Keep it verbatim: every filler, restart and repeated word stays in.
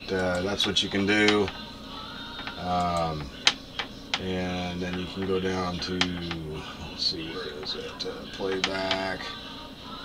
uh, that's what you can do. Um, and then you can go down to, let's see, where is it, uh, playback.